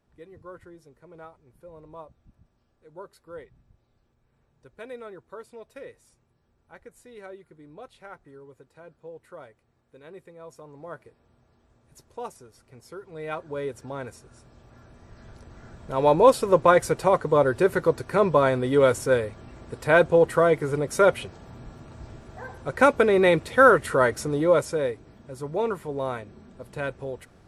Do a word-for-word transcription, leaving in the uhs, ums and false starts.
getting your groceries and coming out and filling them up, it works great. Depending on your personal tastes, I could see how you could be much happier with a Tadpole trike than anything else on the market. Its pluses can certainly outweigh its minuses. Now, while most of the bikes I talk about are difficult to come by in the U S A, the Tadpole trike is an exception. A company named Terra Trikes in the U S A has a wonderful line of Tadpole trikes.